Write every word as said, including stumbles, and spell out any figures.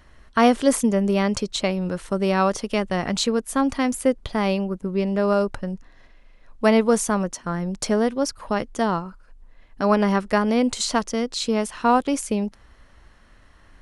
I have listened in the antechamber for the hour together, and she would sometimes sit playing with the window open, when it was summer-time, till it was quite dark, and when I have gone in to shut it, she has hardly seemed